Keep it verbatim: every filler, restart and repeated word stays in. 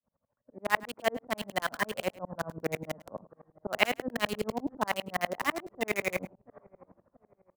Radical sign lang ay etong number na 'to. So, eto na yung final answer.